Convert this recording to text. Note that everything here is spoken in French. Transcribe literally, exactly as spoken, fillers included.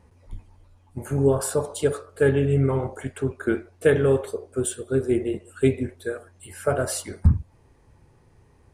Vouloir sortir tel élément plutôt que tel autre peut se révéler réducteur et fallacieux.